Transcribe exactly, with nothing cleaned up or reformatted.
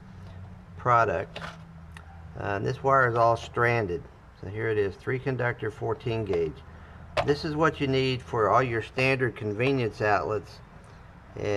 product. Uh, this wire is all stranded. So here it is, three conductor fourteen gauge. This is what you need for all your standard convenience outlets